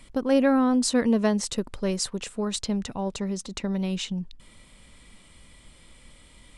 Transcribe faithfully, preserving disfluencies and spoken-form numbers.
But later on, certain events took place which forced him to alter his determination.